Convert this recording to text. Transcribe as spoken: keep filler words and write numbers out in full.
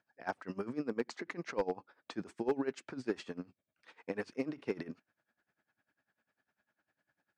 After moving the mixture control to the full rich position, and as indicated